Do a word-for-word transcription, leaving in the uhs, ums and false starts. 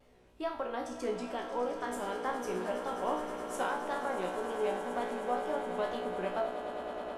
yang pernah dijanjikan oleh pasangan Tamzil Hartono saat kampanye pemilihan Bupati Wakil Bupati beberapa